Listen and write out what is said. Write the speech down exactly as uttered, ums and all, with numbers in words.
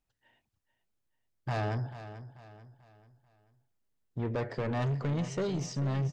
É. E o bacana é reconhecer isso, né?